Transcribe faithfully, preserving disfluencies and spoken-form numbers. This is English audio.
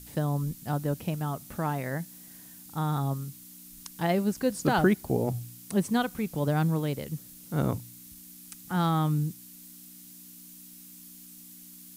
film, although it came out prior. Um, I, it was good it's stuff. The prequel. It's not a prequel. They're unrelated. Oh. Um.